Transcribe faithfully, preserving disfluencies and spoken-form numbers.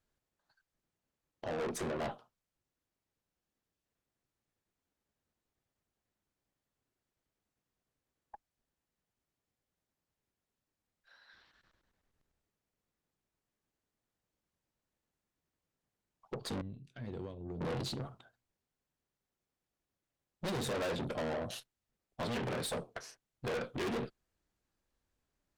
哦，怎么了？我今爱的万物论那一集嘛，那个时候那一集哦，好像也不太算，对，有一点。